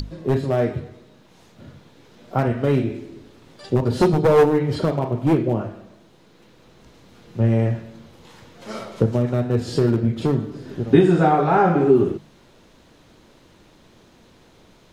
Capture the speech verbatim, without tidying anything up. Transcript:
it's like I done made it. When the Super Bowl rings come, I'm gonna get one. Man, that might not necessarily be true. You know? This is our livelihood.